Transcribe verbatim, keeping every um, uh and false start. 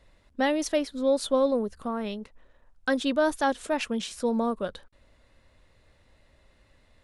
Mary's face was all swollen with crying, and she burst out afresh when she saw Margaret.